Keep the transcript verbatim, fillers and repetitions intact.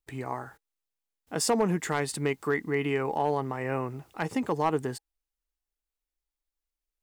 P R. As someone who tries to make great radio all on my own, I think a lot of this